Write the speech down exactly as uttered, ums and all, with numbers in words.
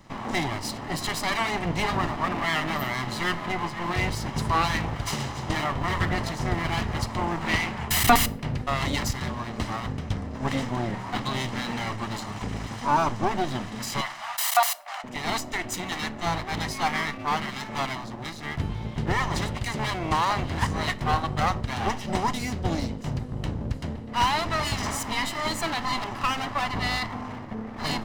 things. It's just I don't even deal with it one way or another. I observe people's beliefs. It's fine. You know, whatever gets you through the night, that's cool with me. Uh, yes, I believe in God. What do you believe? I believe in uh, Buddhism. Ah, Buddhism. So, yeah, I was thirteen and I thought, and I saw Harry Potter and I thought I was a wizard. Really? Just because my mom was like all about that. What, what do you believe? I believe in spiritualism. I believe in karma quite a bit. I believe